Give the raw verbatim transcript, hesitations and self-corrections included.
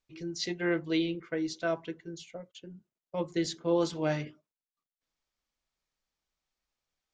considerably increased after construction of this causeway.